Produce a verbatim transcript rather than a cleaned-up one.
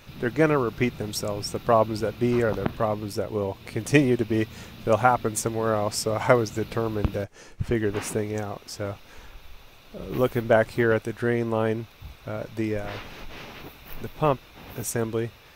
they're going to repeat themselves. The problems that be are the problems that will continue to be. They'll happen somewhere else. So I was determined to figure this thing out. So uh, looking back here at the drain line, uh, the uh, the pump assembly,